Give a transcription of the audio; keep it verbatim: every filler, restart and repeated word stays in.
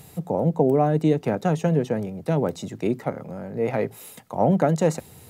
廣告啦呢啲咧，其實真係相對上仍然都係維持住幾強啊！你係講緊即係成